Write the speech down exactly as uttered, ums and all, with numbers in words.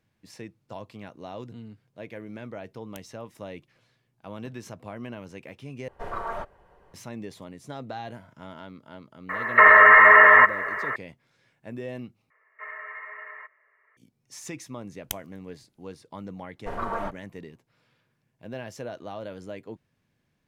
you say talking out loud. Mm. Like I remember I told myself like I wanted this apartment. I was like I can't get sign this one. It's not bad. Uh, I'm I'm I'm not gonna get everything I want, but it's okay. And then six months the apartment was was on the market. Nobody rented it. And then I said out loud, I was like, okay,